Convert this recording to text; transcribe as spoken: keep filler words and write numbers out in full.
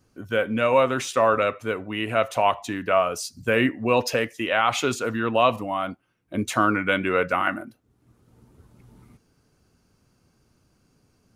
that no other startup that we have talked to does. They will take the ashes of your loved one and turn it into a diamond.